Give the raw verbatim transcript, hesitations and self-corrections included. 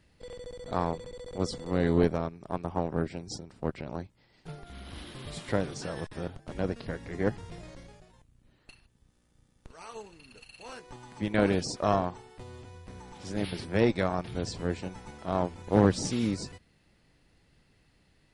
um, wasn't familiar with on, on the home versions, unfortunately. Let's try this out with the, another character here. Round one. If you notice, uh, his name is Vega on this version. Um, overseas,